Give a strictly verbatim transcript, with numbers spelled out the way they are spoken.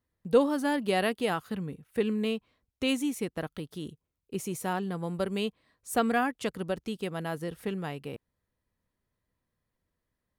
دو ہزار گیارہ کے آخر میں فلم نے تیزی سے ترقی کی اسی سال نومبر میں سمراٹ چکربرتی کے مناظر فلمائے گئے۔